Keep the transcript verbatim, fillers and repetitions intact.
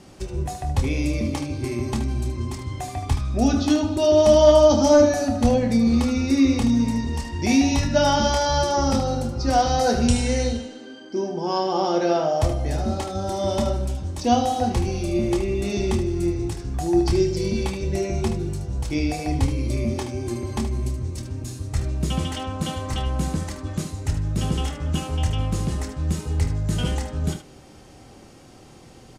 के लिए मुझको हर घड़ी दीदार चाहिए, तुम्हारा प्यार चाहिए मुझे जीने के लिए।